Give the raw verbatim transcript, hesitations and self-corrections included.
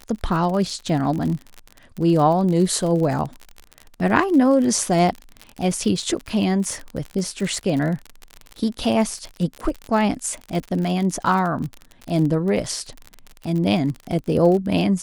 the polished gentleman we all knew so well, but I noticed that as he shook hands with Mister Skinner, he cast a quick glance at the man's arm and the wrist, and then at the old man's